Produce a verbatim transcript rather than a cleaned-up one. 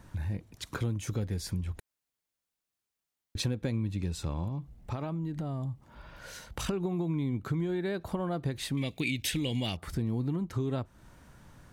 네, 그런 주가 됐으면 좋겠어요. 백신의 백뮤직에서 바랍니다. 팔공공님 금요일에 코로나 백신 맞고 이틀 너무 아프더니 오늘은 덜 아프